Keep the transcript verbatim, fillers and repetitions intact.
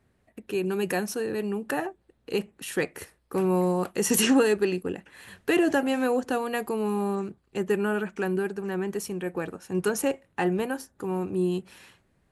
que no me canso de ver nunca, es Shrek, como ese tipo de película. Pero también me gusta una como Eterno Resplandor de una mente sin recuerdos. Entonces, al menos como mi